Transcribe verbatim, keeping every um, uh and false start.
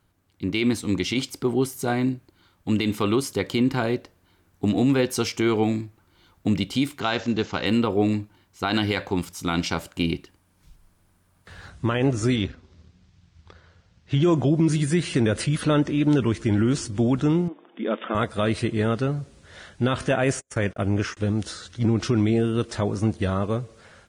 in dem es um Geschichtsbewusstsein, um den Verlust der Kindheit, um Umweltzerstörung, um die tiefgreifende Veränderung seiner Herkunftslandschaft geht. Mein See. Hier gruben sie sich in der Tieflandebene durch den Lößboden, die ertragreiche Erde, nach der Eiszeit angeschwemmt, die nun schon mehrere tausend Jahre